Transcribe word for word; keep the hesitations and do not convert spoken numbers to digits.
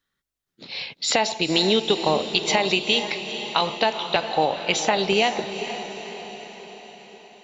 Zazpi minutuko hitzalditik hautatutako esaldiak